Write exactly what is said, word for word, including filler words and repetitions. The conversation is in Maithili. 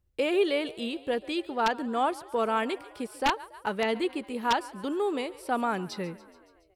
एहि लेल ई प्रतीकवाद नॉर्स पौराणिक खिस्सा आ वैदिक इतिहास दुनूमे समान छै।